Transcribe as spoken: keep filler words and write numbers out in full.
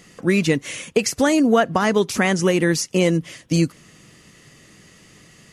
region. Explain what Bible translators in the Ukraine